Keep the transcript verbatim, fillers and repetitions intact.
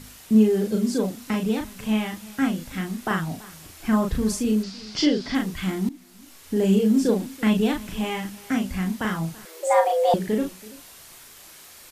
như ứng dụng i đê ép Care Ải Tháng Bảo, Health to Xin Trừ Khang Tháng. Lấy ứng dụng i đê ép Care Ải Tháng Bảo là bệnh viện cơ đốc